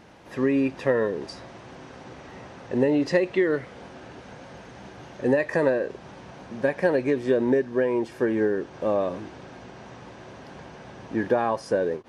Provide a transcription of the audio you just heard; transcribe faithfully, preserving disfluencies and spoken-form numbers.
three turns. And then you take your, and that kind of that kind of gives you a mid-range for your uh, your dial setting.